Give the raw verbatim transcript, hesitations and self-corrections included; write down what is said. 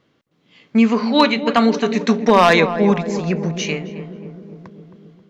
Не выходит, потому что ты тупая курица ебучая.